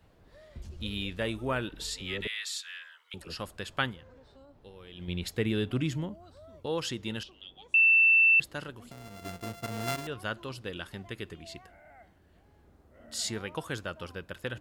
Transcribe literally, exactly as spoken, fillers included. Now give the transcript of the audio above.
Y da igual si eres eh, Microsoft España o el Ministerio de Turismo, o si tienes una web, estás recogiendo mediante un formulario datos de la gente que te visita. Si recoges datos de terceras